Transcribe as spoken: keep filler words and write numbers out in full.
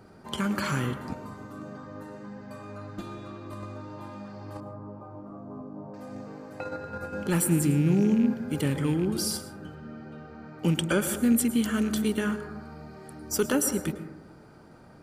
Lang halten. Lassen Sie nun wieder los und öffnen Sie die Hand wieder, sodass Sie